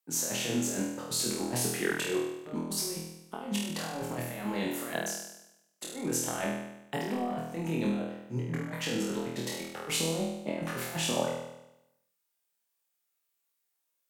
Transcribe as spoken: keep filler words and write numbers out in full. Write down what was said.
sessions and posted a recipe or two, but mostly I enjoyed time with my family and friends. During this time, I did a lot of thinking about new directions I'd like to take personally and professionally.